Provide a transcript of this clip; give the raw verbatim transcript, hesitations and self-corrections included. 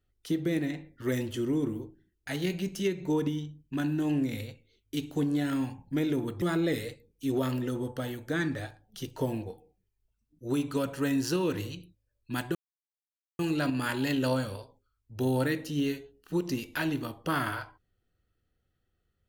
ki bene Rwenzururu aye gitye godi ma nonge i kunyao me lobo dwalle i wang lobo pa Uganda ki Congo. Wi got Rwenzori madong lamalle loyo bore tye puti alip apar